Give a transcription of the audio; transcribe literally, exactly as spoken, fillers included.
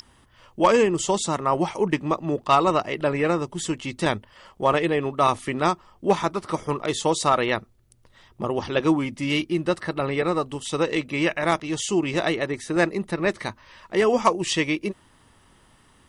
waa inaynu soo saarnaa wax u dhigma muuqaalada ay dhallinyarada ku soo jiitaan waana inaynu dhaafinnaa waxa dadka xun ay soo saarayaan mar wax laga weydiiyey in dadka dhallinyarada duubsada ee geeya ciraaq iyo suuriya ay adeegsadaan internetka ayaa waxa uu sheegay in